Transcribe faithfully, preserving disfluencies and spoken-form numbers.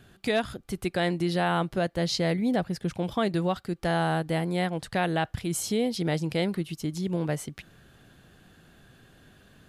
cœur, t'étais quand même déjà un peu attachée à lui, d'après ce que je comprends, et de voir que ta dernière, en tout cas, l'appréciait, j'imagine quand même que tu t'es dit, bon, bah, c'est plus...